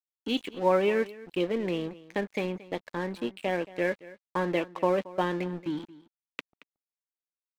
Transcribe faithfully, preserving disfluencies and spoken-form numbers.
Each warrior's given name contains the kanji character on their corresponding deed.